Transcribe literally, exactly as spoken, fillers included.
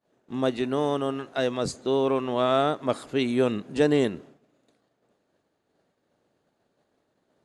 मजनून अय मस्तूर व मख्फी जनीन।